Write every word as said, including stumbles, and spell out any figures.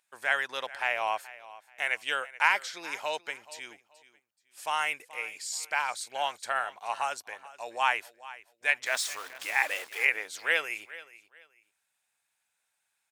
for very little payoff. And if you're actually hoping to find a spouse long-term, a husband, a wife, then just forget it. It is really